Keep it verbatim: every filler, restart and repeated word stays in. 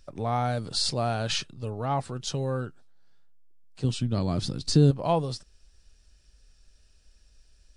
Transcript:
live slash the Ralph Retort, killstream dot live slash tip, all those